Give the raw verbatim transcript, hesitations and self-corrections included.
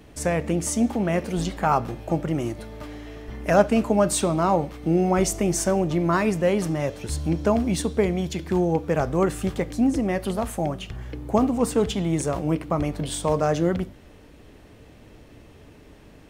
certo? Tem cinco metros de cabo, comprimento. Ela tem como adicional uma extensão de mais dez metros, então isso permite que o operador fique a quinze metros da fonte. Quando você utiliza um equipamento de soldagem orbital,